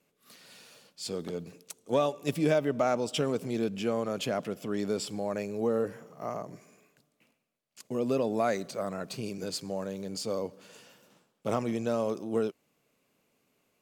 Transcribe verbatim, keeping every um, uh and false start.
So good. Well, if you have your Bibles, turn with me to Jonah chapter three this morning. We're um, we're a little light on our team this morning, and so, but how many of you know we're